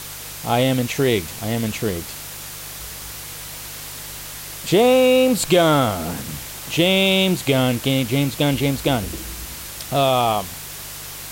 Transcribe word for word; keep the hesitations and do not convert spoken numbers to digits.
I am intrigued. I am intrigued. James Gunn. James Gunn. James Gunn. James Gunn. Um...